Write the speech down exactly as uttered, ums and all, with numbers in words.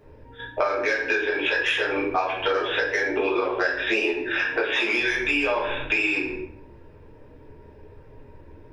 uh, get this infection after a second dose of vaccine. The severity of the